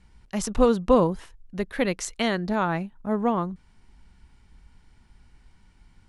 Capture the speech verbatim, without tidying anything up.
I suppose both, the critics and I, are wrong.